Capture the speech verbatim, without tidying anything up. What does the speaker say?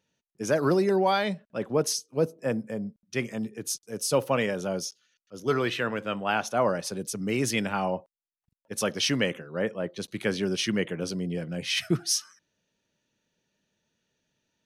is that really your why? Like what's what and and dig and it's it's so funny as I was I was literally sharing with them last hour. I said it's amazing how it's like the shoemaker, right? Like just because you're the shoemaker doesn't mean you have nice shoes.